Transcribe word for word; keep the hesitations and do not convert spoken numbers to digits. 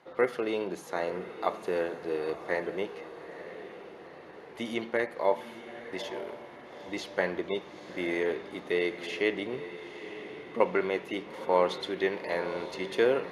prevalent the sign after the pandemic. The impact of this, uh, this pandemic bear it a shading problematic for students and teachers